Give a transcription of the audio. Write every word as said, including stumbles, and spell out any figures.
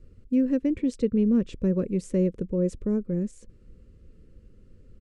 You have interested me much by what you say of the boy's progress.